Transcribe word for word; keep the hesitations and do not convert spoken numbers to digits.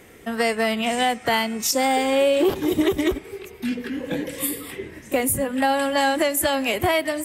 Về về nghĩa là tàn cháy. Càng sớm đâu lâu thêm sâu nghĩ thấy tâm